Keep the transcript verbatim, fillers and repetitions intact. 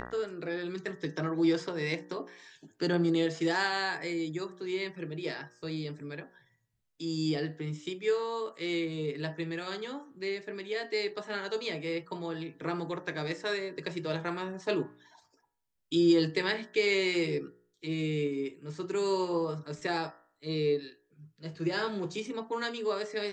realmente no estoy tan orgulloso de esto, pero en mi universidad eh, yo estudié enfermería, soy enfermero, y al principio, eh, los primeros años de enfermería te pasan anatomía, que es como el ramo corta cabeza de, de casi todas las ramas de salud. Y el tema es que eh, nosotros, o sea, eh, estudiábamos muchísimo con un amigo, a veces